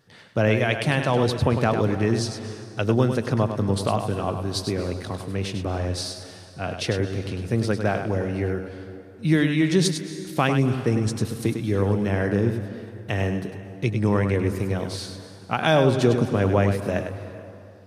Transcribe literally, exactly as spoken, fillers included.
But I, I can't always point out what it is. Uh, the ones that come up the most often, obviously, are like confirmation bias, uh, cherry picking, things like that, where you're you're you're just finding things to fit your own narrative and ignoring everything else. I, I always joke with my wife that